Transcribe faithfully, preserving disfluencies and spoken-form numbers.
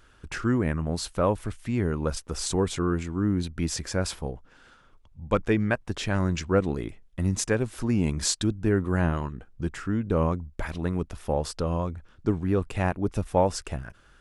The true animals fell for fear lest the sorcerer's ruse be successful, but they met the challenge readily, and instead of fleeing, stood their ground, the true dog battling with the false dog, the real cat with the false cat.